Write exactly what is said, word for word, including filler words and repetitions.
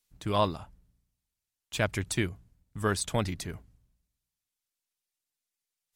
to Allah. Chapter two, verse twenty-two.